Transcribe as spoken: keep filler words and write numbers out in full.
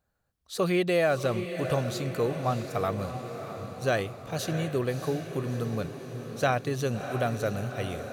शहीद-ए-आजम उधम सिंहखौ मान खालामो, जाय फासिनि दौलेंखौ खुदुमदोंमोन जाहाथे जों उदां जानो हायो।